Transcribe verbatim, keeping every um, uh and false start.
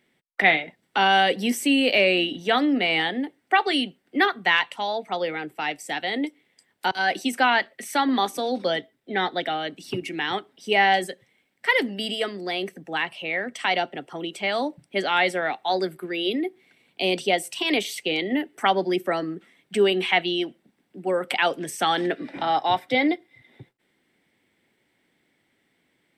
Okay. Uh, you see a young man, probably not that tall, probably around five seven. Uh, he's got some muscle, but not like a huge amount. He has kind of medium-length black hair tied up in a ponytail. His eyes are olive green, and he has tannish skin, probably from doing heavy work out in the sun uh, often.